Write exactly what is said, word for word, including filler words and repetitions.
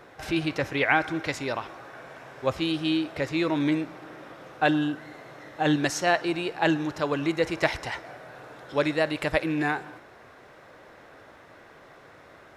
فيه تفريعات كثيرة، وفيه كثير من المسائل المتولدة تحته، ولذلك فإن